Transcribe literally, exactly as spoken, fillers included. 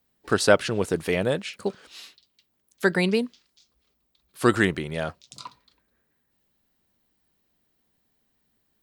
perception with advantage. Cool. For green bean? For green bean, yeah.